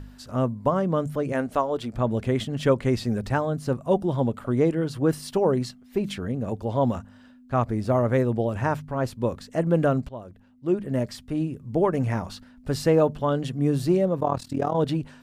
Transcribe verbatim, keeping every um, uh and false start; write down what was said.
a bi-monthly anthology publication showcasing the talents of Oklahoma creators with stories featuring Oklahoma. Copies are available at Half Price Books, Edmond Unplugged, Loot and X P, Boarding House, Paseo Plunge, Museum of Osteology,